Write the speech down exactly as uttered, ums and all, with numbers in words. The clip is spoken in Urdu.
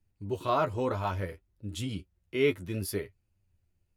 بخار ہو رہا ہے، جی ایک دن سے۔